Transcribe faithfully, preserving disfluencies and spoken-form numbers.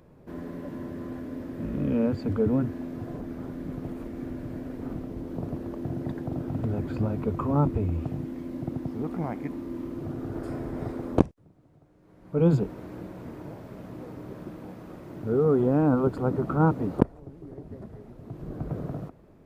Yeah, that's a good one. Looks like a crappie. It's looking like it. What is it? Oh yeah, it looks like a crappie.